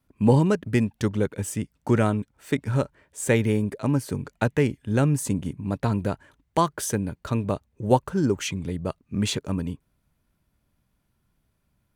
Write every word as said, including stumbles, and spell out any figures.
ꯃꯨꯍꯝꯃꯗ ꯕꯤꯟ ꯇꯨꯒꯂꯛ ꯑꯁꯤ ꯀꯨꯔꯥꯟ, ꯐꯤꯛꯍ, ꯁꯩꯔꯦꯡ ꯑꯃꯁꯨꯡ ꯑꯇꯩ ꯂꯝꯁꯤꯡꯒꯤ ꯃꯇꯥꯡꯗ ꯄꯥꯛ ꯁꯟꯅ ꯈꯪꯕ ꯋꯥꯈꯜ ꯂꯧꯁꯤꯡ ꯂꯩꯕ ꯃꯤꯁꯛ ꯑꯃꯅꯤ꯫